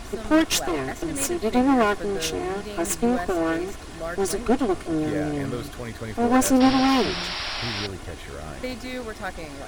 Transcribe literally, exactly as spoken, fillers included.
The porch there, and seated in a rocking chair, husking corn, was a good-looking young man. Yeah, and those twenty twenty-four. Or was he middle-aged? He really catch your eye. They do. We're talking, what,